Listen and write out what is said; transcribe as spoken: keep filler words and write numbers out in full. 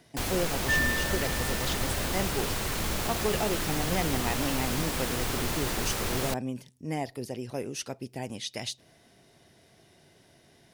folyamatosan és következetesen ezt a tempót, akkor alighanem lenne már néhány munkanélküli főposkoló, valamint NER közeli hajós kapitány és test.